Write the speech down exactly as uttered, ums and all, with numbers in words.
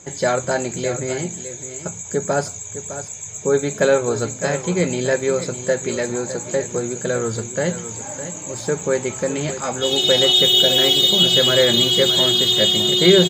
चार तार निकले हुए हैं। आपके पास के पास कोई भी कलर हो सकता है, ठीक है, नीला भी हो सकता है, पीला भी हो सकता है, कोई भी कलर हो सकता है, उससे कोई दिक्कत नहीं है। आप लोगों को पहले चेक करना है कि कौन से हमारे रनिंग के कौन से स्टार्टिंग है, ठीक है।